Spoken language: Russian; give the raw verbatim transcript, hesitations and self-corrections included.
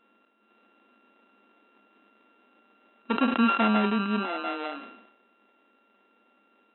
Это ты самая любимая моя.